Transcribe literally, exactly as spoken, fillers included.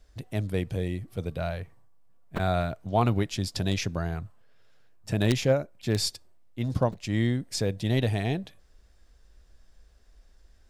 M V P for the day, uh, one of which is Tanisha Brown. Tanisha just impromptu said, do you need a hand?